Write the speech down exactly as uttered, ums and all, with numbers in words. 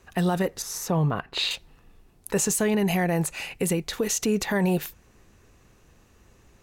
I love it so much. The Sicilian Inheritance is a twisty, turny,